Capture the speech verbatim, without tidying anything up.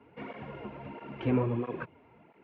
獣の